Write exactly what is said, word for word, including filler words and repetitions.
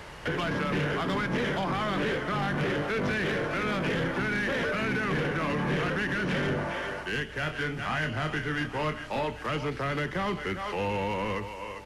O'Hara, Clark, Tootsie, Dear Captain, I am happy to report all present and accounted for.